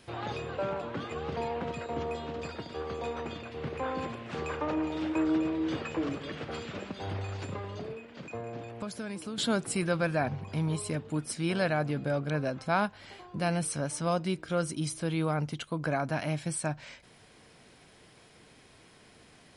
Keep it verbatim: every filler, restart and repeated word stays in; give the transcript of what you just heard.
Poštovani slušalci, dobar dan. Emisija Put svile, Radio Beograda dva, danas vas vodi kroz istoriju antičkog grada Efesa.